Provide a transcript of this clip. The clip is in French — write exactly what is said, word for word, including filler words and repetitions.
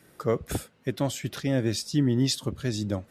Kopff est ensuite réinvesti ministre-président.